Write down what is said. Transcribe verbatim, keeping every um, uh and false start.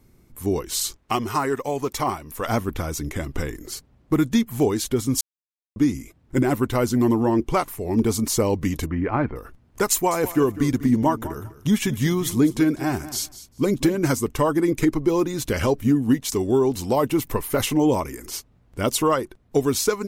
Voice. I'm hired all the time for advertising campaigns. But a deep voice doesn't sell B. And advertising on the wrong platform doesn't sell B two B either. That's why if you're a B two B marketer, you should use LinkedIn Ads. LinkedIn has the targeting capabilities to help you reach the world's largest professional audience. That's right. Over seventy